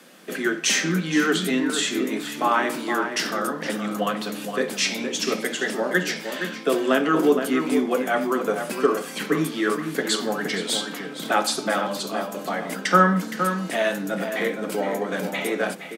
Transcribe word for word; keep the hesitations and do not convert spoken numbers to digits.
If you're two years into a five-year term and you want to fit change to a fixed-rate mortgage, the lender will give you whatever the three-year fixed mortgage is. That's the balance of the five-year term, and then the, pay, the borrower will then pay that.